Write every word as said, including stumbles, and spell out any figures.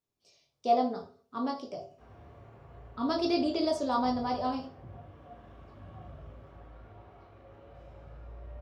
கிளம்புனான் அம்மா கிட்ட. அம்மா கிட்ட டீட்டெயிலாக சொல்லாமா இந்த மாதிரி அவன்